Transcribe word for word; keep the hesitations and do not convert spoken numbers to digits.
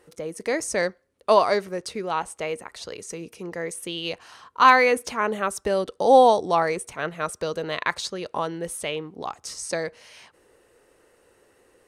days ago. So, or over the two last days actually. So you can go see Aria's townhouse build or Laurie's townhouse build, and they're actually on the same lot. So